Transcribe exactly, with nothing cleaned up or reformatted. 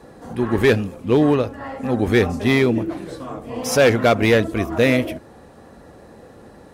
do governo Lula, no governo Dilma, Sérgio Gabriel presidente.